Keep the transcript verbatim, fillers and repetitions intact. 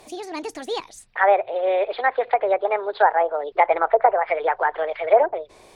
sigues durante estos días? A ver, eh, es una fiesta que ya tiene mucho arraigo y ya tenemos fecha que va a ser el día cuatro de febrero.